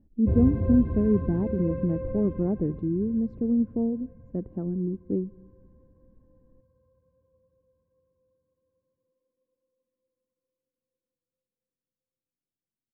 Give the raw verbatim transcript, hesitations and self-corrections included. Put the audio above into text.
"You don't think very badly of my poor brother, do you, Mister Wingfold?" said Helen meekly.